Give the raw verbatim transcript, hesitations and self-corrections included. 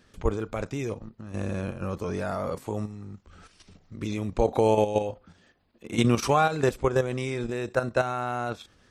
después del partido. Eh, el otro día fue un vídeo un poco inusual después de venir de tantas